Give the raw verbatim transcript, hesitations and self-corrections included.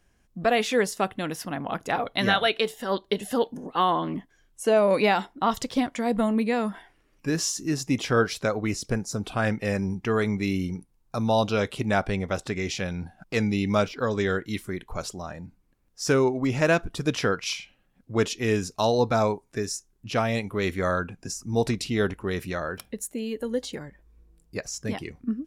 But I sure as fuck noticed when I walked out. And yeah. that, like, it felt it felt wrong. So, yeah, off to Camp Drybone we go. This is the church that we spent some time in during the Amalj'aa kidnapping investigation in the much earlier Ifrit quest line. So we head up to the church, which is all about this giant graveyard, this multi-tiered graveyard. It's the, the Lich Yard. Yes, thank yeah. you. Mm-hmm.